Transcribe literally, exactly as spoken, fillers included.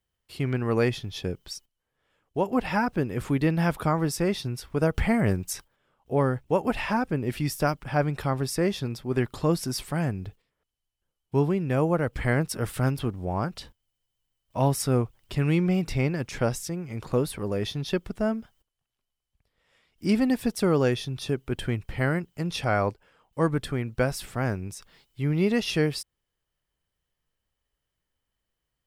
human relationships. What would happen if we didn't have conversations with our parents? Or what would happen if you stopped having conversations with your closest friend? Will we know what our parents or friends would want? Also, can we maintain a trusting and close relationship with them? Even if it's a relationship between parent and child or between best friends, you need to share